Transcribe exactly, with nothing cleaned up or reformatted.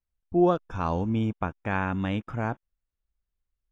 พวกเขามีปากกาไหมครับ